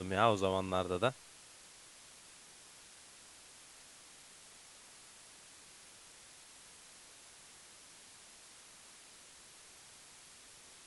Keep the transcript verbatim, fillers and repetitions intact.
ya o zamanlarda da.